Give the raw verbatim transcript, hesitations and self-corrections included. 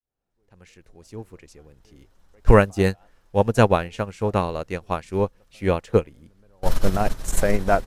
他们试图修复这些问题。突然间，我们在晚上收到了电话，说需要撤离。